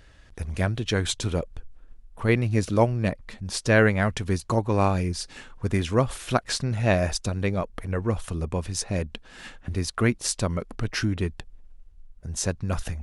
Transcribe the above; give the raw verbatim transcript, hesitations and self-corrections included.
Then Gander Joe stood up, craning his long neck and staring out of his goggle eyes, with his rough flaxen hair standing up in a ruffle above his head, and his great stomach protruded, and said nothing.